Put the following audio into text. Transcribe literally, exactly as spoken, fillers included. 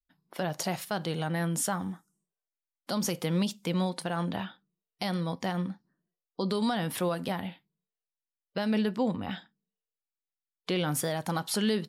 för att träffa Dylan ensam. De sitter mitt emot varandra, en mot en, och domaren frågar: vem vill du bo med? Dylan säger att han absolut